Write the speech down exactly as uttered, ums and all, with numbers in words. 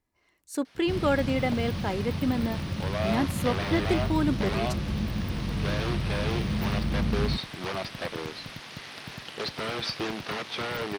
supreme കോടതിയുടെ മേൽ കൈവയ്ക്കുമെന്ന് ഞാൻ സ്വപ്നത്തിൽ പോലും പ്രതീക്ഷി